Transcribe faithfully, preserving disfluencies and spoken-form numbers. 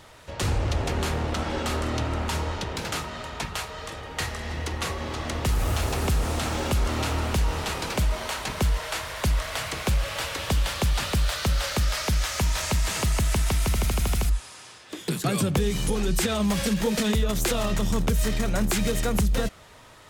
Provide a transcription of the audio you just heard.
Alter Big Bullet, ja, macht den Bunker hier auf Star. Doch ein bisschen kein einziges ganzes Bett.